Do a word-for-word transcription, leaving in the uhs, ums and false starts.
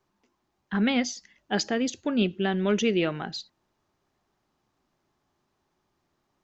A més, està disponible en molts idiomes.